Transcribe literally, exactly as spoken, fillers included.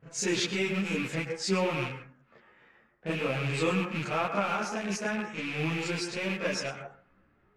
sich gegen Infektionen. Wenn du einen gesunden Körper hast, dann ist dein Immunsystem besser.